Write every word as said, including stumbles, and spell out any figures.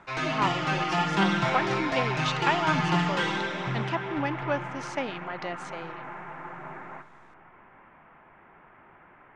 The Harlequins sounded quite enraged, I answer for it, and Captain Wentworth the same, I dare say.